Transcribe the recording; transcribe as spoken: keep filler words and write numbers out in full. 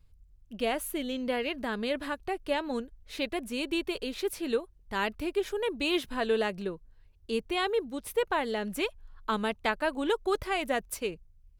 Gas সিলিণ্ডারের দামের ভাগটা কেমন সেটা যে দিতে এসেছিল তার থেকে শুনে বেশ ভালো লাগল। এতে আমি বুঝতে পারলাম যে আমার টাকাগুলো কোথায় যাচ্ছে।